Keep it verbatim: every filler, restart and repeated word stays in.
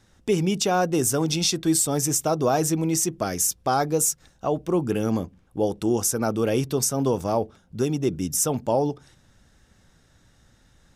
permite a adesão de instituições estaduais e municipais pagas ao programa. O autor, senador Ayrton Sandoval, do M D B de São Paulo,